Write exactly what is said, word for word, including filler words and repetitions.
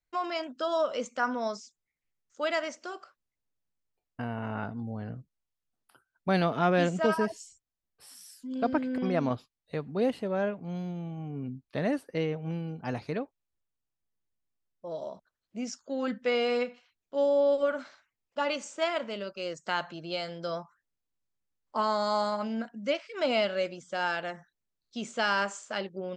Momento estamos fuera de stock. Ah, bueno. Bueno, a ver, entonces, Quizás, s- capaz que mm, cambiamos. Eh, voy a llevar un... ¿Tenés eh, un alajero? oh, disculpe por carecer de lo que está pidiendo. Um, déjeme revisar quizás algún